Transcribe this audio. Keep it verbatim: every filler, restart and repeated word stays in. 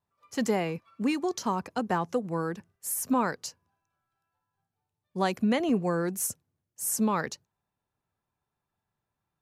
Today, we will talk about the word smart. Like many words, smart